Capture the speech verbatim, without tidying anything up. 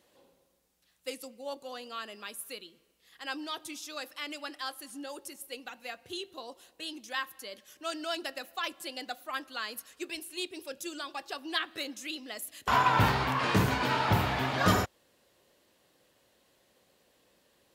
There's a war going on in my city, and I'm not too sure if anyone else is noticing that there are people being drafted, not knowing that they're fighting in the front lines. You've been sleeping for too long, but you've not been dreamless.